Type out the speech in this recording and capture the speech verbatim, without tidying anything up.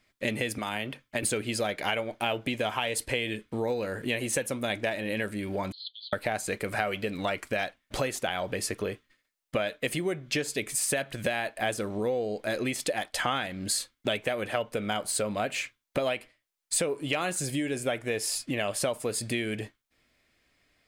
in his mind, and so he's like, I don't I'll be the highest paid roller. You know, he said something like that in an interview once, sarcastic of how he didn't like that play style basically. But if you would just accept that as a role, at least at times, like that would help them out so much. But like, so Giannis is viewed as like this, you know, selfless dude,